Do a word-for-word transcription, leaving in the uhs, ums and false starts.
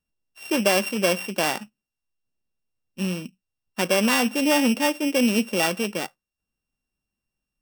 是的，是的，是的。嗯，好的，那今天很开心跟你一起聊这个。